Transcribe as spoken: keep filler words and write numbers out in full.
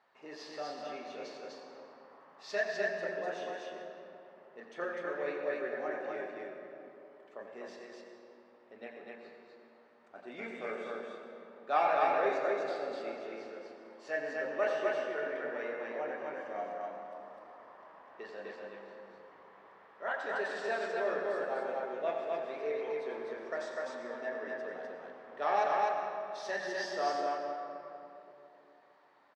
his son Jesus, sent him to bless you and turn away every one of you from his iniquities. Unto you first, God having raised his son Jesus, sent him to bless you and turn away every one of you from his iniquities. There are actually just seven words that I would, I would love to be able to, to press on your memory tonight. God sent his son